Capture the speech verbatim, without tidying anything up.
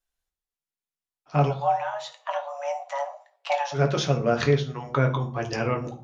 Algunos argumentan que los gatos salvajes nunca acompañaron